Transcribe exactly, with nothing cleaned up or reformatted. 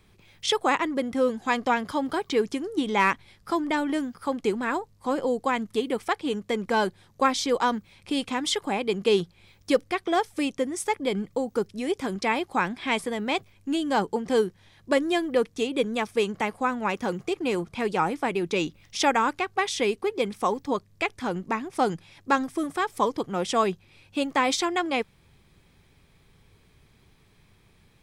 Sức khỏe anh bình thường, hoàn toàn không có triệu chứng gì lạ, không đau lưng, không tiểu máu. Khối u của anh chỉ được phát hiện tình cờ qua siêu âm khi khám sức khỏe định kỳ. Chụp các lớp vi tính xác định u cực dưới thận trái khoảng hai xăng ti mét, nghi ngờ ung thư. Bệnh nhân được chỉ định nhập viện tại khoa ngoại thận tiết niệu theo dõi và điều trị. Sau đó, các bác sĩ quyết định phẫu thuật cắt thận bán phần bằng phương pháp phẫu thuật nội soi. Hiện tại, sau năm ngày